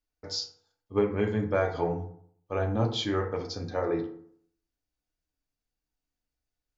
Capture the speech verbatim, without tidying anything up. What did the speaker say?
about moving back home, but I'm not sure if it's entirely